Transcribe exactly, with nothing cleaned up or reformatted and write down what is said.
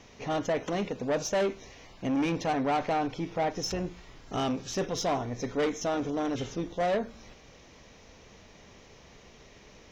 contact link at the website. In the meantime, rock on, keep practicing. Um, simple song. It's a great song to learn as a flute player.